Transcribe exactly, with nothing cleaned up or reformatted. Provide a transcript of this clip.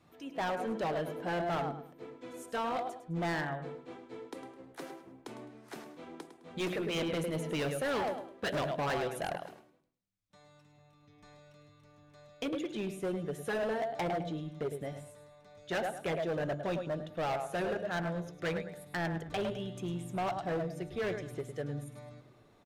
fifty thousand dollars per month. Start now. You can be in business for yourself, but not by yourself. Introducing the Solar Energy Business. Just schedule an appointment for our solar panels, Brinks and A D T smart home security systems